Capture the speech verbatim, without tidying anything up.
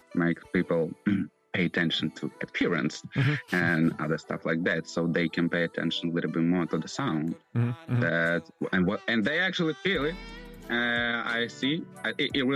makes people pay attention to appearance mm-hmm. and other stuff like that, so they can pay attention a little bit more to the sound. Mm-hmm. That and what and they actually feel it. Uh, I see. It, it